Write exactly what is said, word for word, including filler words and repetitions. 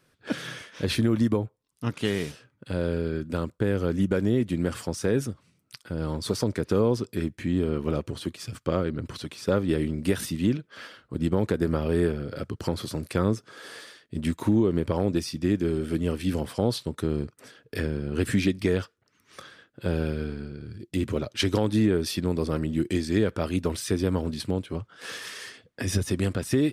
Je suis né au Liban. Ok. Euh, d'un père libanais et d'une mère française euh, en soixante-quatorze. Et puis euh, voilà, pour ceux qui savent pas et même pour ceux qui savent, il y a eu une guerre civile au Liban qui a démarré euh, à peu près en soixante-quinze. Et du coup, euh, mes parents ont décidé de venir vivre en France, donc euh, euh, réfugiés de guerre. Euh, et voilà, j'ai grandi euh, sinon dans un milieu aisé à Paris, dans le seizième arrondissement, tu vois. Et ça s'est bien passé.